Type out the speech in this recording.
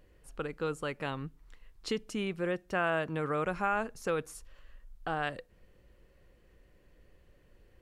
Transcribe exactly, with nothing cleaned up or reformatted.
But it goes like um, Chitti Vritta Narodaha. So it's uh,